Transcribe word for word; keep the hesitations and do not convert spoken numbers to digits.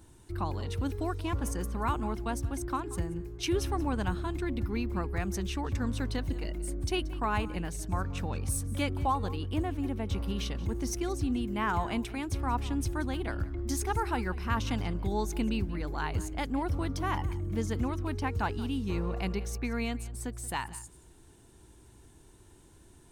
College with four campuses throughout Northwest Wisconsin. Choose from more than one hundred degree programs and short-term certificates. Take pride in a smart choice. Get quality, innovative education with the skills you need now and transfer options for later. Discover how your passion and goals can be realized at Northwood Tech. Visit northwood tech dot e d u and experience success.